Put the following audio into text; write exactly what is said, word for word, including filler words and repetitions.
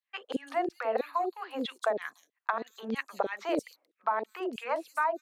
ᱤᱧ ᱨᱮᱱ ᱯᱮᱲᱟ ᱦᱚᱲ ᱠᱚ ᱦᱤᱡᱩᱜ ᱠᱟᱱᱟ ᱟᱨ ᱤᱧᱟᱹᱜ ᱵᱟᱡᱮᱴ ᱵᱟᱹᱲᱛᱤ ᱜᱮᱥ ᱵᱟᱭ